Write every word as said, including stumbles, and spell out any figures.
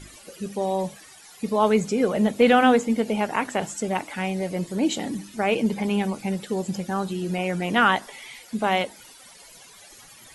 that people people always do, and that they don't always think that they have access to that kind of information, right? And depending on what kind of tools and technology you may or may not, but